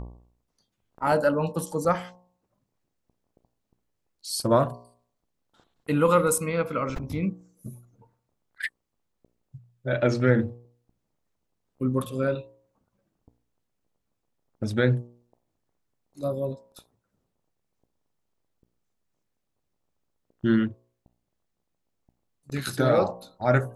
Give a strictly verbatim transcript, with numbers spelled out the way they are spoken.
عدد ألوان قوس قزح. سبعة. اللغة الرسمية في الأرجنتين أسباني. والبرتغال. أسباني. لا غلط. مم. دي أنت اختيارات. عارف